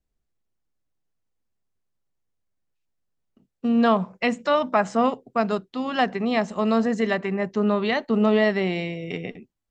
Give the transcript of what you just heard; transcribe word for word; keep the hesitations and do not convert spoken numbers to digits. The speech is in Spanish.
No, esto pasó cuando tú la tenías, o no sé si la tenía tu novia, tu novia de,